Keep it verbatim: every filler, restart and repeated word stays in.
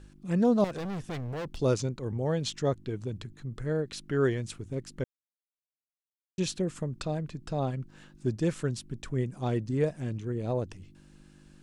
I know not anything more pleasant or more instructive than to compare experience with expectation. Register from time to time the difference between idea and reality.